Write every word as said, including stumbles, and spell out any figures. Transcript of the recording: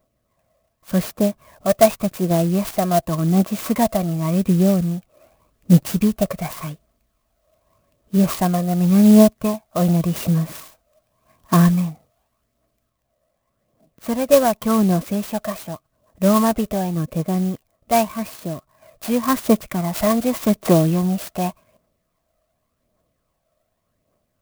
そして私たちがイエス様と同じ姿になれるように導いてください。イエス様の皆によってお祈りします。アーメン。それでは今日の聖書箇所、ローマ人への手紙だいはち章じゅうはち節からさんじゅっ節をお読みして、